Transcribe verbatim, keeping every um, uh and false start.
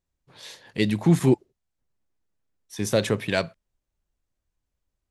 Et du coup, faut... c'est ça, tu vois. Puis là,